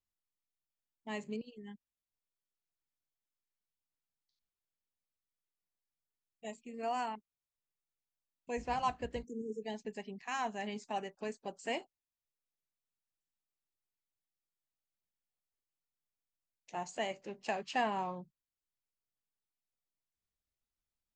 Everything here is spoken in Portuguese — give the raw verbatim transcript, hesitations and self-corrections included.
Mas, menina, pesquisa lá. Pois vai lá, porque eu tenho que resolver umas coisas aqui em casa. A gente fala depois, pode ser? Tá certo. Tchau, tchau.